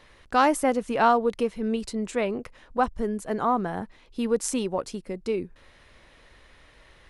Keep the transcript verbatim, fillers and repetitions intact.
Guy said if the Earl would give him meat and drink, weapons and armour, he would see what he could do.